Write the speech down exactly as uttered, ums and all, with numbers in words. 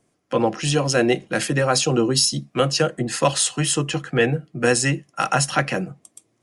Pendant plusieurs années, la Fédération de Russie maintient une force russo-turkmène basée à Astrakhan.